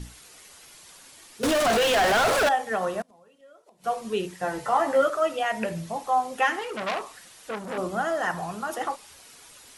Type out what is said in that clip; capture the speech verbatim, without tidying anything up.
Nhưng mà bây giờ lớn lên rồi, mỗi đứa một công việc, có đứa có gia đình, có con cái nữa, thường thường á là bọn nó sẽ không